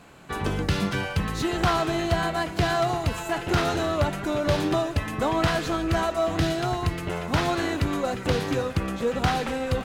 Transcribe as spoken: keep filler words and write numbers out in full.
Jérôme et à Macao, Sakono à Colombo, dans la jungle à Bornéo, rendez-vous à Tokyo, je draguais au